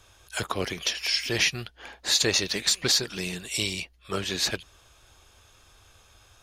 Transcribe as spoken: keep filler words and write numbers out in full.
According to tradition, stated explicitly in E, Moses had